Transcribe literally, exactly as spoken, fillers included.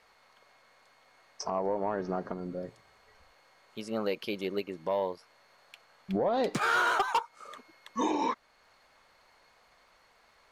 Ah, uh, well, Mario's not coming back. He's gonna let K J lick his balls. What?